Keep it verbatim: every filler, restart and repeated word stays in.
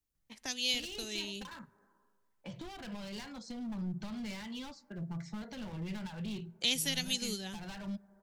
Está Sí, abierto sí y... está. Estuvo remodelándose un montón de años, pero por suerte lo volvieron a abrir. Esa La era mi verdad que duda. tardaron.